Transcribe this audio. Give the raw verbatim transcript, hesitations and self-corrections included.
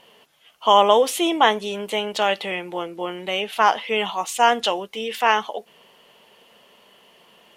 何老師問現正在屯門滿里發勸學生早啲返屋